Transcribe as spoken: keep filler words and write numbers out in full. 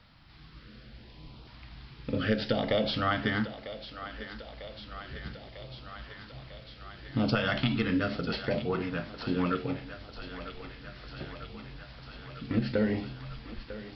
Little headstock action right there. I'll tell you, I can't get enough of this fretboard either. It's wonderful. It's dirty.